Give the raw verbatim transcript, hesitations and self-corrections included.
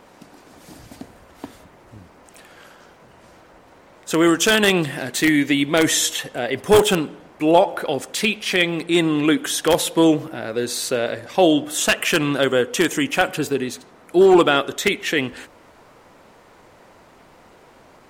So we're returning uh, to the most uh, important block of teaching in Luke's Gospel. Uh, there's a whole section over two or three chapters that is all about the teaching